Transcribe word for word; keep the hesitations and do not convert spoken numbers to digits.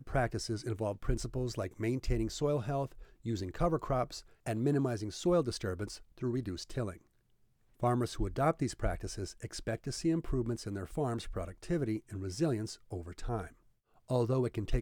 practices involve principles like maintaining soil health, using cover crops, and minimizing soil disturbance through reduced tilling. Farmers who adopt these practices expect to see improvements in their farm's productivity and resilience over time. Although it can take